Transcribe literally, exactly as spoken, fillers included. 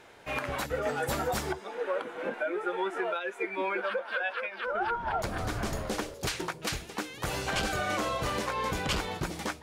That was the most embarrassing moment of my life.